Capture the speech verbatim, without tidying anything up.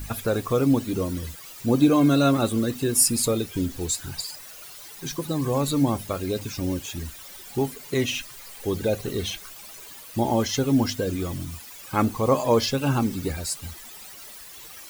دفتر کار مدیر عامل. مدیر عاملم از اونایی که سی سال تو این پست هست. بهش گفتم راز موفقیت شما چیه؟ گفت عشق، قدرت عشق. ما عاشق مشتریامون، همکارا عاشق همدیگه هستن.